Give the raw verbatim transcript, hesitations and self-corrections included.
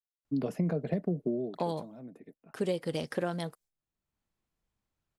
좀 더 생각을 해 보고 어. 결정을 하면 되겠다. 그래, 그래. 그러면